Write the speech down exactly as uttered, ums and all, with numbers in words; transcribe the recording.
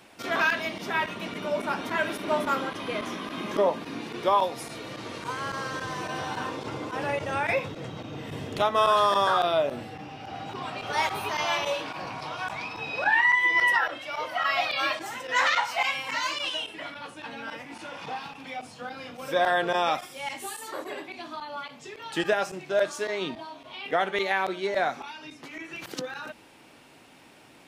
Harley and Charlie get the goals out. Charlie, which the goals I want to get. Cool. Goals. Uh, I don't know. Come on. Let's say. Full-time job I like to do. Fair enough. Yes. twenty thirteen. Going to be our year.